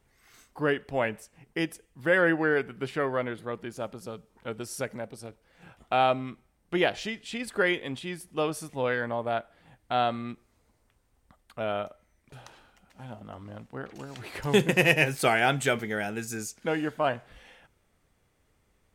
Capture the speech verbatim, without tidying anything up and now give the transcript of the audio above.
Great points. It's very weird that the showrunners wrote this episode, or this second episode. Um, but yeah, she she's great, and she's Lois's lawyer and all that. Um, uh, I don't know, man. Where where are we going? Sorry, I'm jumping around. This is no, you're fine.